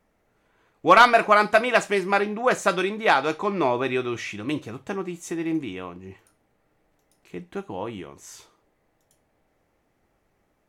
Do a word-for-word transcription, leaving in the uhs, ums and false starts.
Warhammer quarantamila Space Marine due è stato rinviato e col nuovo periodo è uscito. Minchia, tutte notizie di rinvio oggi. Che due coglions.